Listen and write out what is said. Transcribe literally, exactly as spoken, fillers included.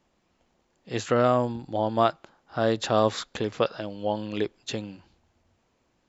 Isadhora Mohamed Hugh Charles Clifford and Wong Lip Chin